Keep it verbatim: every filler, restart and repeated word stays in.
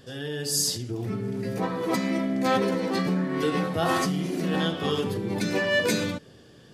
C'est si bon de partir n'importe où.